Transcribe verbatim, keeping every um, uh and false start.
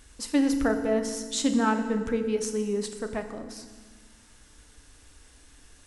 for this purpose should not have been previously used for pickles.